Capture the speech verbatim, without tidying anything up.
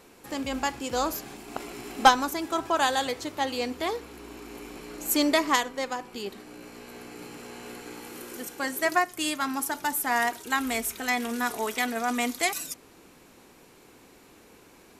Estén bien batidos. Vamos a incorporar la leche caliente sin dejar de batir. Después de batir, vamos a pasar la mezcla en una olla nuevamente.